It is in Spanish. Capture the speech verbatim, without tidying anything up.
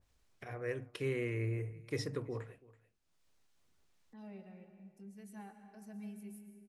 A ver qué, qué se te ocurre. A ver, a ver. Entonces, ah, o sea, me dices.